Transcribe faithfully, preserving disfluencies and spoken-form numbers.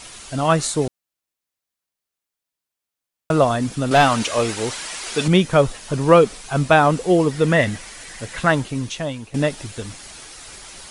and I saw a line from the lounge oval that Miko had roped and bound all of the men. A clanking chain connected them.